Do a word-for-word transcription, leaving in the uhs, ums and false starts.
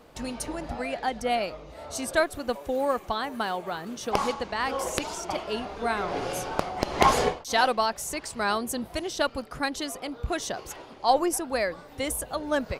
between two and three a day. She starts with a four or five mile run. She'll hit the bag six to eight rounds. Shadowbox six rounds and finish up with crunches and push-ups. Always aware this Olympics